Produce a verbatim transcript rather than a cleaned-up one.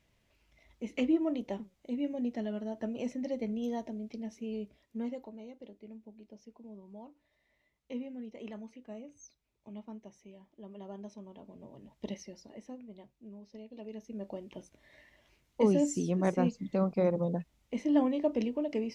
Es, es bien bonita, es bien bonita, la verdad. También es entretenida, también tiene así, no es de comedia, pero tiene un poquito así como de humor. Es bien bonita. Y la música es una fantasía. La, la banda sonora, bueno, bueno, preciosa. Esa, mira, me gustaría que la vieras si me cuentas. Uy, Esa sí, es, en verdad, sí, sí, tengo que vérmela. esa es la única película que he visto